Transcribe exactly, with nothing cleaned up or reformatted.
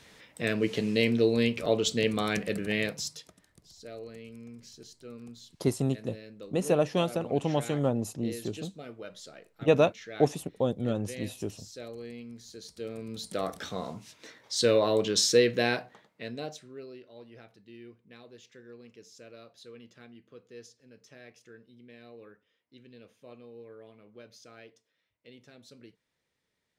And we can name the link. I'll just name mine Advanced Selling Systems. Kesinlikle. Mesela şu an sen otomasyon mühendisliği istiyorsun. Ya da ofis mühendisliği istiyorsun. selling systems dot com. So I'll just save that. And that's really all you have to do. Now this trigger link is set up. So anytime you put this in a text or an email or even in a funnel or on a website, anytime somebody